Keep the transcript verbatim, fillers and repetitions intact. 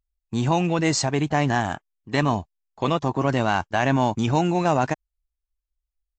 日本語で喋りたいな。でも、このところでは誰も日本語がわか